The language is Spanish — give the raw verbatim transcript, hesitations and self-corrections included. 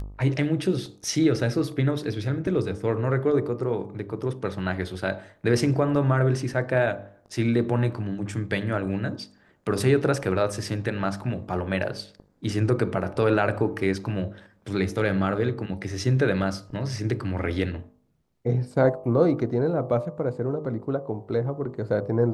Hay, hay muchos, sí, o sea, esos spin-offs, especialmente los de Thor, no recuerdo de qué otro, de qué otros personajes, o sea, de vez en cuando Marvel sí saca, sí le pone como mucho empeño a algunas, pero sí hay otras que, de verdad, se sienten más como palomeras, y siento que para todo el arco que es como, pues, la historia de Marvel, como que se siente de más, ¿no? Se siente como relleno. Exacto, ¿no? Y que tienen las bases para hacer una película compleja porque, o sea, tienen